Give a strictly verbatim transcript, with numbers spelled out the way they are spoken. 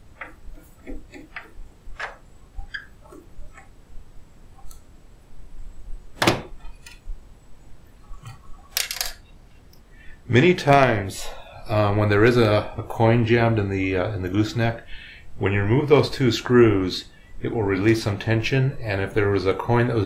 Many times, um, when there is a, a coin jammed in the uh, in the gooseneck, when you remove those two screws, it will release some tension, and if there was a coin that was